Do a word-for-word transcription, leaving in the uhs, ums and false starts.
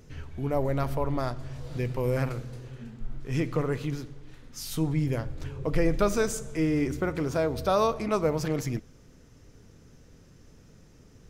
Una buena forma de poder eh, corregir su vida. Ok, entonces eh, espero que les haya gustado y nos vemos en el siguiente.